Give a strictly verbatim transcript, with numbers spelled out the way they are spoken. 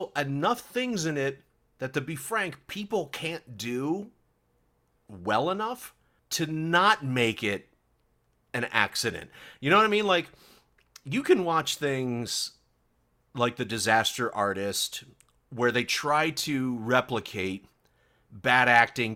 enough things in it that, to be frank, people can't do well enough to not make it an accident. You know what I mean? Like, you can watch things like The Disaster Artist where they try to replicate bad acting